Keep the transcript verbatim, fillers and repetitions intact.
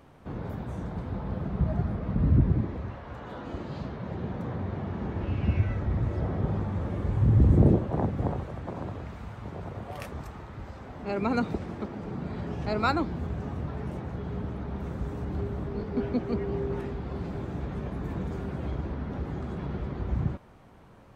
Hermano, hermano.